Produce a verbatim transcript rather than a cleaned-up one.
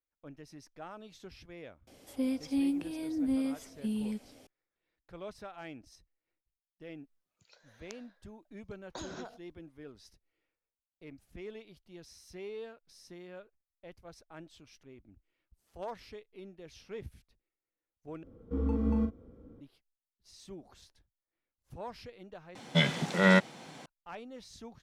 Und das ist gar nicht so schwer. Deswegen ist das Referat sehr kurz. Kolosser eins. Denn wenn du übernatürlich leben willst, empfehle ich dir sehr, sehr etwas anzustreben. Forsche in der Schrift, wo du dich suchst. Forsche in der Heiligen Schrift. Eine Sucht